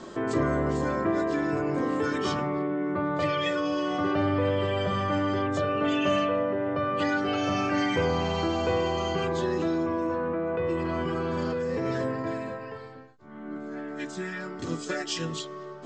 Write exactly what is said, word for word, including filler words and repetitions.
Imperfections.